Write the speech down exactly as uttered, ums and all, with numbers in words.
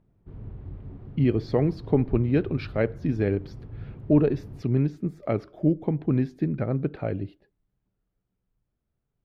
Ihre Songs komponiert und schreibt sie selbst oder ist zumindest als Co-Komponistin daran beteiligt.